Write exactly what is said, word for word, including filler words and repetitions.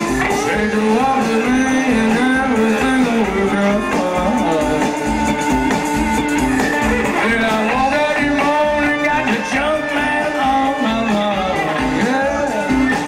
Said you wanted me and everything was real fun. And I woke up in the morning, got the junk man on my mind. Yeah.